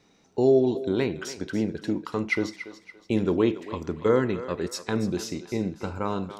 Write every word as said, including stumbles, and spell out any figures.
All links between the two countries in the wake of the burning of its embassy in Tehran